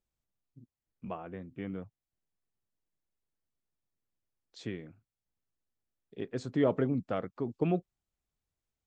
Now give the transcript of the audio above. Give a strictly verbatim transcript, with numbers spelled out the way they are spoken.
Vale, entiendo. Sí. E- Eso te iba a preguntar. co- ¿Cómo?